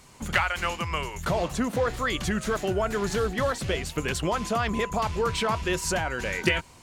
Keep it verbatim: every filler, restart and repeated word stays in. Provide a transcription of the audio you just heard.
Gotta know the move. Call two four three, two one one one to reserve your space for this one-time hip-hop workshop this Saturday. Dan